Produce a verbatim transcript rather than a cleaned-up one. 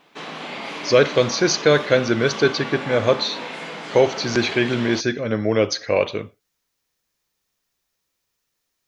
Seit Franziska kein Semesterticket mehr hat, kauft sie sich regelmäßig eine Monatskarte.